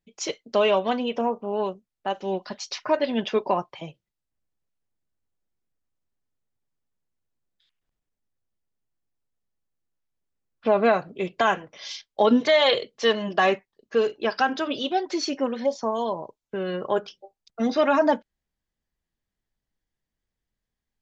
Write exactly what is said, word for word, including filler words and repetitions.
그치? 너희 어머니기도 하고, 나도 같이 축하드리면 좋을 것 같아. 그러면 일단 언제쯤 날, 그 약간 좀 이벤트식으로 해서 그 어디 장소를 하나